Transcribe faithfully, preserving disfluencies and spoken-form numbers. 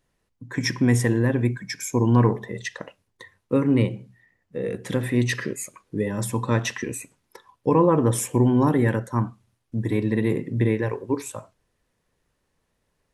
Küçük meseleler ve küçük sorunlar ortaya çıkar. Örneğin e, trafiğe çıkıyorsun veya sokağa çıkıyorsun. Oralarda sorunlar yaratan bireyleri, bireyler olursa